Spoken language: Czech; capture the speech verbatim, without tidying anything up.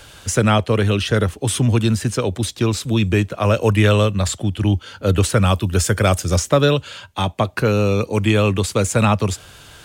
Senátor Hilšer v osm hodin sice opustil svůj byt, ale odjel na skútru do Senátu, kde se krátce zastavil a pak odjel do své senátorské